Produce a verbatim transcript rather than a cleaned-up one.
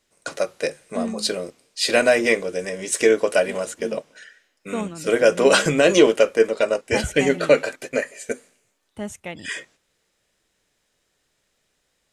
語って、まあもちろん知らない言語でね、見つけることありますけど、うん、そうなんですよね。それがどう、何を歌ってんのかなっていうのはよく分かってないです。確かに。